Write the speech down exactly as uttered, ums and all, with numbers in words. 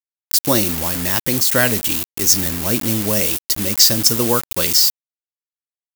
explain why mapping strategy is an enlightening way to make sense of the workplace